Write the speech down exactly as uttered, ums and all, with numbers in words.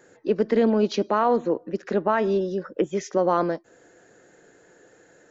і, витримуючи паузу, відкриває їх зі словами: